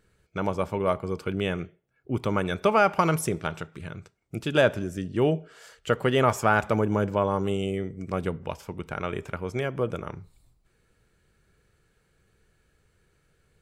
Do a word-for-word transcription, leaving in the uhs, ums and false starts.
Nem azzal foglalkozott, hogy milyen úton menjen tovább, hanem szimplán csak pihent. Úgyhogy lehet, hogy ez így jó, csak hogy én azt vártam, hogy majd valami nagyobbat fog utána létrehozni ebből, de nem.